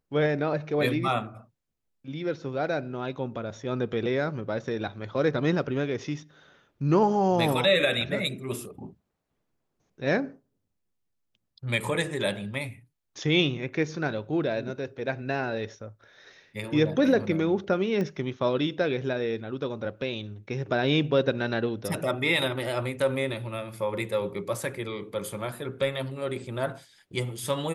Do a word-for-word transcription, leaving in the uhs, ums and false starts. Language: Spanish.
Bueno, es que bueno, Es Lili más, Lee versus Gara no hay comparación de peleas, me parece de las mejores. También es la primera que decís, no. mejores del O anime sea, incluso. ¿eh? Mejores del anime. Sí, es que es una locura, no te esperás nada de eso. Es Y una, después es la que una. me gusta a mí es que mi favorita, que es la de Naruto contra Pain, que es para mí puede terminar Naruto. Esa también, a mí, a mí también es una de mis favoritas. Lo que pasa es que el personaje, el Pain, es muy original y es- son muy